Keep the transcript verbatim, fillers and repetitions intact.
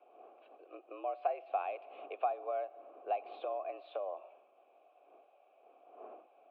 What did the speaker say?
more satisfied if I were like so and so.